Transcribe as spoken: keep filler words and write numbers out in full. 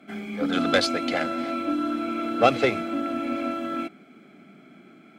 They'll do the best they can. One thing.